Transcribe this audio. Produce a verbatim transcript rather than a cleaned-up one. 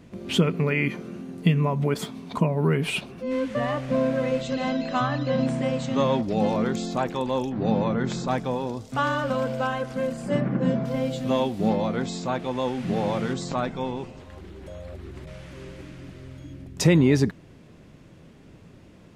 certainly in love with coral reefs. Evaporation and condensation. The water cycle, the water cycle. Followed by precipitation. The water cycle, the water cycle. Ten years ago.